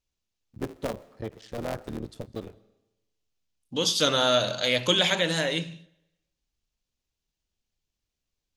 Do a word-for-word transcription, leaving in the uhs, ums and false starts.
بالتوب هيك الشغلات اللي بتفضلها. بص انا، هي كل حاجه لها ايه